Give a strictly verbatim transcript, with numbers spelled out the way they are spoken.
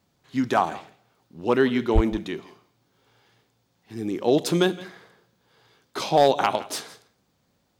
You die. What are you going to do? And then the ultimate call out